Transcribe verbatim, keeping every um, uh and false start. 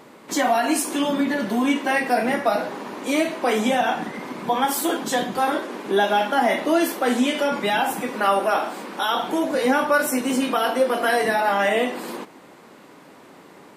चवालीस किलोमीटर दूरी तय करने पर एक पहिया पाँच सौ चक्कर लगाता है तो इस पहिए का व्यास कितना होगा। आपको यहाँ पर सीधी सी बात ये बताया जा रहा है